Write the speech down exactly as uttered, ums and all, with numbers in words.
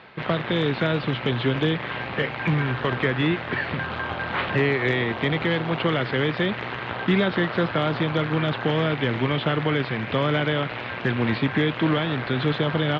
Parte de esa suspensión de... Eh, porque allí eh, eh, tiene que ver mucho la C B C y la SECSA estaba haciendo algunas podas de algunos árboles en toda el área del municipio de Tuluá y entonces se ha frenado.